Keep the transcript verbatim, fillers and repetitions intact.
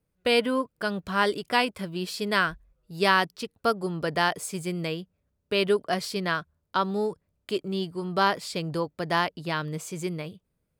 ꯄꯦꯔꯨꯛ ꯀꯪꯐꯥꯜ ꯏꯀꯥꯏꯊꯕꯤꯁꯤꯅ ꯌꯥ ꯆꯤꯛꯄꯒꯨꯝꯕꯗ ꯁꯤꯖꯤꯟꯅꯩ, ꯄꯦꯔꯨꯛ ꯑꯁꯤꯅ ꯑꯃꯨꯛ ꯀꯤꯠꯅꯤꯒꯨꯝꯕ ꯁꯦꯡꯗꯣꯛꯄꯗ ꯌꯥꯝꯅ ꯁꯤꯖꯤꯟꯅꯩ꯫